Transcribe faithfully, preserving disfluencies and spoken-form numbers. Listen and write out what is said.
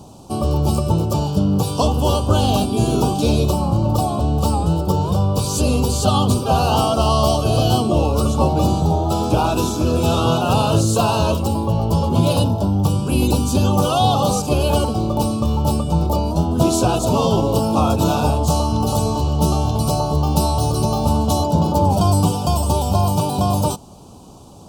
Hope for a brand new day. Sing songs about all them wars, hoping God is really on our side. We can read until we're all scared. Besides cold party nights.